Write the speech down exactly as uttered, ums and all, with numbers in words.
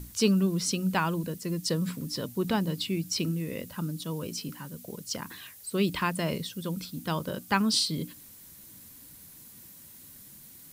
进入新大陆的这个征服者不断的去侵略他们周围其他的国家，所以他在书中提到的当时